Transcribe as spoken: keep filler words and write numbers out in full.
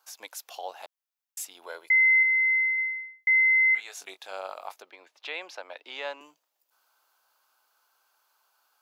Let's mix Paul head, see where we. Three years later, after being with James, I met Ian.